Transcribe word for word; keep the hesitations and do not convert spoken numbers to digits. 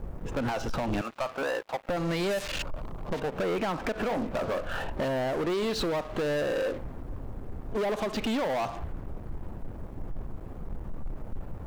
den här säsongen. Så att toppen är, topp åtta är ganska trångt alltså. Eh, och det är ju så att eh, i alla fall tycker jag att